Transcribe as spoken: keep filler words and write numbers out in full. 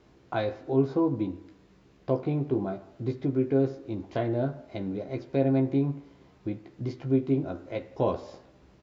I have also been talking to my distributors in China and we are experimenting with distributing at cost